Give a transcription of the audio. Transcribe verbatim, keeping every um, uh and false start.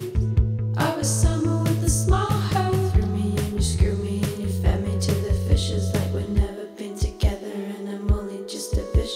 I was summer with a small heart. Threw me and you screwed me and you fed me to the fishes like we've never been together, and I'm only just a fish.